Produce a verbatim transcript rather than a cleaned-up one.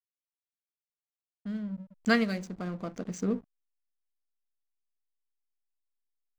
うん。何が一番良かったです？